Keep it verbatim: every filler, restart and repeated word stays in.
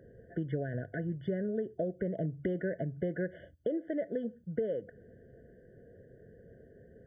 be, Joanna? Are you generally open and bigger and bigger, infinitely big?